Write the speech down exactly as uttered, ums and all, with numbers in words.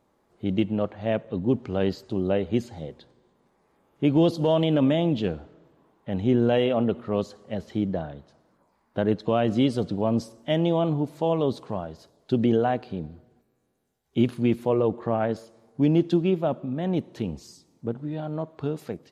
He did not have a good place to lay his head. He was born in a manger, and he lay on the cross as he died. That is why Jesus wants anyone who follows Christ to be like him. If we follow Christ, we need to give up many things, but we are not perfect.